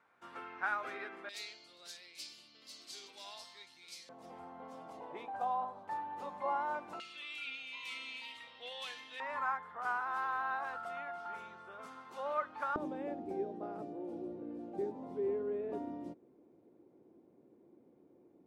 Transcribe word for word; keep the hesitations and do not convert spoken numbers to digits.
how he had made the lame to walk again. He caused the blind to see. Oh, and then I cried, dear Jesus, Lord, come and heal my broken spirit.